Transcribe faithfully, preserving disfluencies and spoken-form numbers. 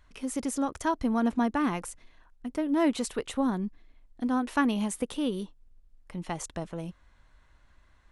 because it is locked up in one of my bags. I don't know just which one, and Aunt Fanny has the key," confessed Beverly.